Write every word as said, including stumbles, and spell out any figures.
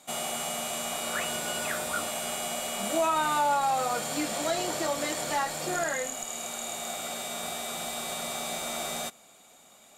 Whoa! If you blink, you'll miss that turn.